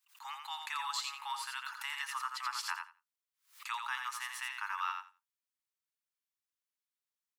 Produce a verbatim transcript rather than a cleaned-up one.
公教を信仰する家庭で育ちました。教会の先生からは、